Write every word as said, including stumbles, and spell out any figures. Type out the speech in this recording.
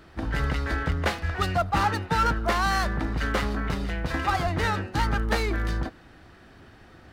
With a body full of pride, fire hips and the beat.